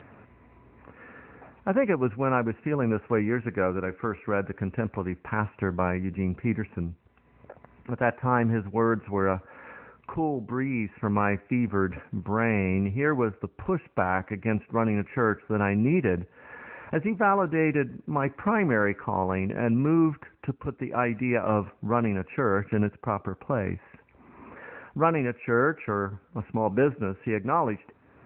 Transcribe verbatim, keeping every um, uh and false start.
I think it was when I was feeling this way years ago that I first read The Contemplative Pastor by Eugene Peterson. At that time, his words were a cool breeze from my fevered brain. Here was the pushback against running a church that I needed, as he validated my primary calling and moved to put the idea of running a church in its proper place. Running a church or a small business, he acknowledged,